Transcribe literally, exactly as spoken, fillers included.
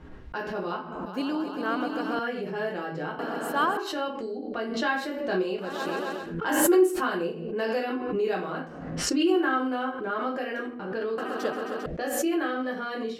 अथवा दिलु नामकः यः राजा सा.श.पू. पञ्चाशत् तमे वर्षे अस्मिन् स्थाने नगरं निरमात्, स्वीयनाम्ना नामकरणम् अकरोत् च तस्य नाम्नः